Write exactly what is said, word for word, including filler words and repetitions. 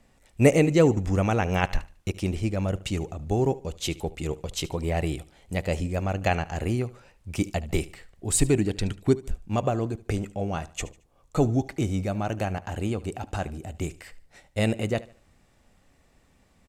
Ne en jaod bura ma Lang'ata e kind higa mar piero aboro ochiko piero ochiko gi ariyo nyaka higa mar gana ariyo gi adek. Osebedo jatend kweth mabalo gi piny owacho kawuok e higa mar gana ariyo gi apar gi adek. En e jat